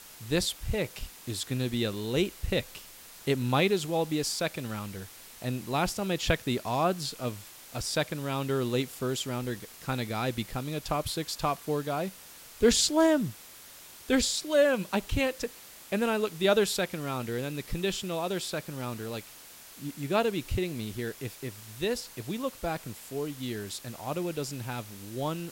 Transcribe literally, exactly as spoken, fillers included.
this pick is going to be a late pick. It might as well be a second rounder. And last time I checked, the odds of a second rounder, late first rounder kind of guy becoming a top six, top four guy, they're slim. They're slim. I can't. T- and then I look the other second rounder, and then the conditional other second rounder. Like, y- you got to be kidding me here. If if this, if we look back in four years and Ottawa doesn't have one